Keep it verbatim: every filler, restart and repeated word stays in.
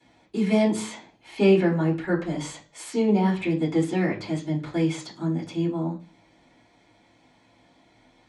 Events favor my purpose soon after the dessert has been placed on the table.